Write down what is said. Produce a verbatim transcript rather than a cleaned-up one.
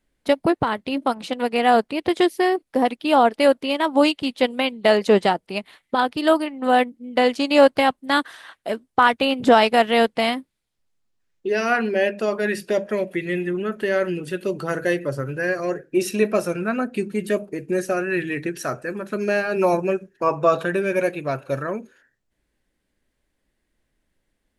जब कोई party function वगैरह होती है तो जो सिर्फ घर की औरतें होती है ना वही किचन में इंडल्ज हो जाती हैं। बाकी लोग इंडल्ज ही नहीं होते, अपना पार्टी एंजॉय कर रहे होते हैं। यार मैं तो अगर इस पे अपना ओपिनियन दूं ना तो यार मुझे तो घर का ही पसंद है। और इसलिए पसंद है ना क्योंकि जब इतने सारे रिलेटिव्स आते हैं, मतलब मैं नॉर्मल बर्थडे वगैरह की बात कर रहा हूँ,